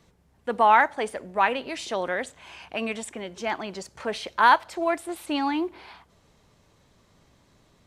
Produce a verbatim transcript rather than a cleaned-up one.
the bar, place it right at your shoulders, and you're just going to gently just push up towards the ceiling.